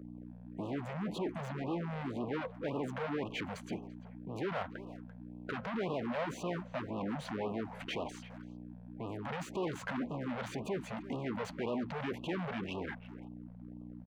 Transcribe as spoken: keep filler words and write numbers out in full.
Единицу измерения его разговорчивости – дюрак, который равнялся одному слову в час. В Бристольском университете и в аспирантуре в Кембридже